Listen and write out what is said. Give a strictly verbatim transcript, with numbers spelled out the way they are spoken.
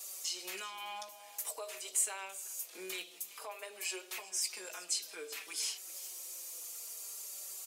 Je dis non, pourquoi vous dites ça? Mais quand même, je pense que un petit peu, oui.